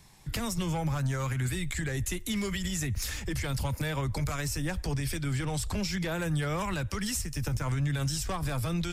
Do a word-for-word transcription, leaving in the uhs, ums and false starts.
quinze novembre à Niort et le véhicule a été immobilisé. Et puis un trentenaire comparaissait hier pour des faits de violence conjugale à Niort. La police était intervenue lundi soir vers vingt-deux heures.